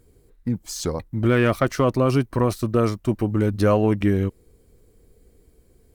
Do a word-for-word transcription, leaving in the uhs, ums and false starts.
И все. Бля, я хочу отложить просто даже тупо, блядь, диалоги